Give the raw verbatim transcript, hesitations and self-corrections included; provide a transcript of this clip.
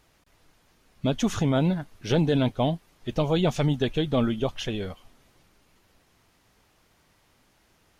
Matthew Freeman, jeune délinquant, est envoyé en famille d'accueil dans le Yorkshire.